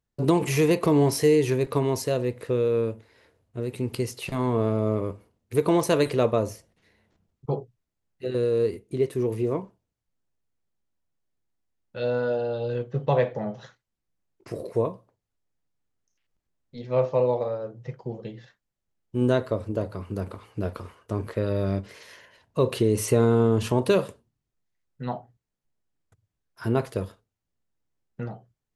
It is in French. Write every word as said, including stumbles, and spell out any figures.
Donc je vais commencer, je vais commencer avec, euh, avec une question. euh, je vais commencer avec la base. Bon, Euh, il est toujours vivant? euh, je peux pas répondre. Pourquoi? Il va falloir euh, découvrir. D'accord, d'accord, d'accord, d'accord. Donc, euh, ok, c'est un chanteur, Non, un acteur, non,